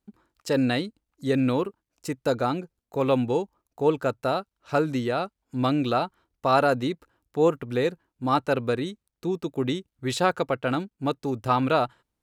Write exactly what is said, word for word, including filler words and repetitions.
Chennai, Ennore, Chittagong, Colombo, Kolkata, Haldia, Mongla, Paradip, port Blair, ಮಾತರ್ಬರಿ, Thoothukudi, Visakhapatnam ಮತ್ತು ಧಾಮ್ರಾ